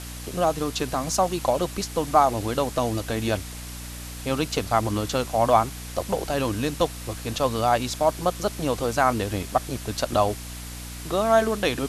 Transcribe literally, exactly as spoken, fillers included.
Cũng là thi đấu chiến thắng sau khi có được piston va vào với đầu tàu là cây điền. Eric triển khai một lối chơi khó đoán, tốc độ thay đổi liên tục và khiến cho giê hai Esports mất rất nhiều thời gian để, để bắt nhịp được trận đấu. giê hai luôn để đối